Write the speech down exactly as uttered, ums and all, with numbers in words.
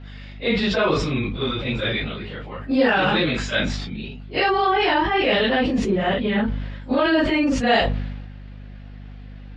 It just, that was some of the things I didn't really care for. Yeah. It didn't make sense to me. Yeah, well, yeah, I get it. I can see that, you know. One of the things that